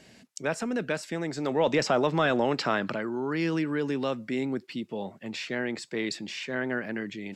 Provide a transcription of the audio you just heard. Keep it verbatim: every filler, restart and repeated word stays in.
That's some of the best feelings in the world. Yes, I love my alone time, but I really, really love being with people and sharing space and sharing our energy.